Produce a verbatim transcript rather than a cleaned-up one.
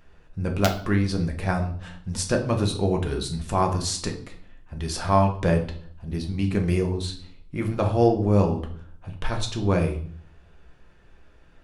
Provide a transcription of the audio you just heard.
and the blackberries and the can, and stepmother's orders, and father's stick, and his hard bed, and his meagre meals, even the whole world had passed away.